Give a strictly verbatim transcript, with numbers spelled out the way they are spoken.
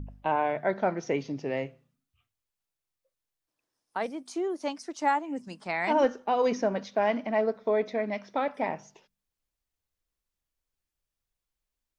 our, our conversation today. I did too. Thanks for chatting with me, Karen. Oh, it's always so much fun, and I look forward to our next podcast.